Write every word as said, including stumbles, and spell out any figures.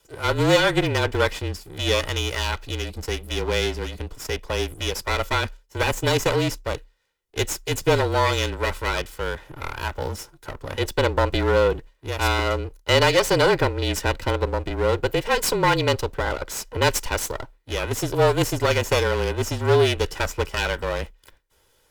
Uh, they are getting now directions via any app. You know, you can say via Waze, or you can say play via Spotify. So that's nice at least, but it's it's been a long and rough ride for uh, Apple's CarPlay. It's been a bumpy road. Yes. Um, and I guess another company's had kind of a bumpy road, but they've had some monumental products, and that's Tesla. Yeah, this is, well, this is, like I said earlier, this is really the Tesla category.